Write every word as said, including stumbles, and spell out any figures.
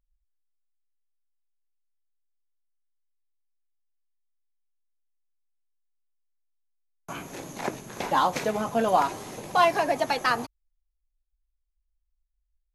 ดาวจะมาค่อยละวะปล่อยค่อยๆจะไปตาม